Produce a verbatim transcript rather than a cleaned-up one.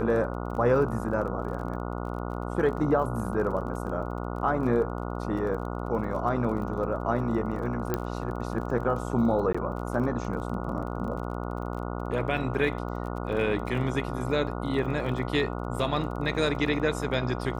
böyle bayağı diziler var yani. Sürekli yaz dizileri var mesela. Aynı şeyi, konuyu, aynı oyuncuları, aynı yemeği önümüze pişirip pişirip tekrar sunma olayı var. Sen ne düşünüyorsun bu konu hakkında? Ya ben direkt e, günümüzdeki diziler yerine önceki zaman ne kadar geri giderse bence Türk